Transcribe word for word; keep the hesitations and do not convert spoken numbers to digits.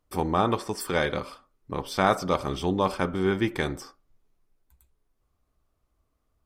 van maandag tot vrijdag, maar op zaterdag en zondag hebben we weekend.